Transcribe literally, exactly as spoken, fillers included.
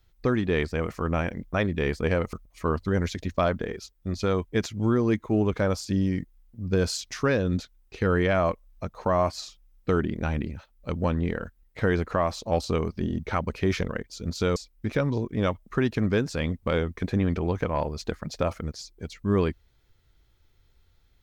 thirty days. They have it for ninety days. They have it for, for three hundred sixty-five days. And so it's really cool to kind of see this trend carry out across thirty, ninety, uh, one year. Carries across also the complication rates. And so it becomes, you know, pretty convincing by continuing to look at all this different stuff. And it's, it's really